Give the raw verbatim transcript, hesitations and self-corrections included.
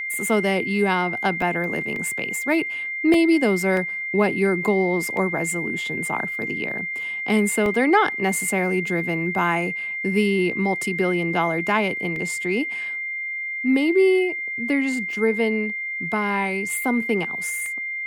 so that you have a better living space, right? Maybe those are what your goals or resolutions are for the year. And so they're not necessarily driven by the multi-billion dollar diet industry. Maybe they're just driven by something else.